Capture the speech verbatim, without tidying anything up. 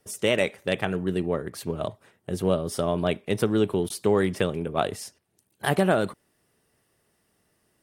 aesthetic that kind of really works well as well. So I'm like, it's a really cool storytelling device. I got a